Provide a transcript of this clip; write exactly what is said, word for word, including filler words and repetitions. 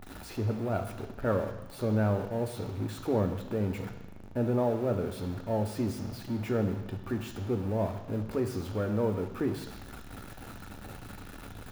he had laughed at peril, so now also he scorned danger. And in all weathers and all seasons he journeyed to preach the good law in places where no other priest